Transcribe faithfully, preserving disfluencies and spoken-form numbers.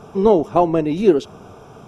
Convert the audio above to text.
know how many years